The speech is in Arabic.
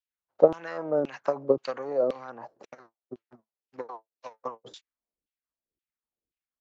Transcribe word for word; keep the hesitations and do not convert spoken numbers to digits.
طبعًا يا إمّا هنحتاج بطارية أو هنحتاج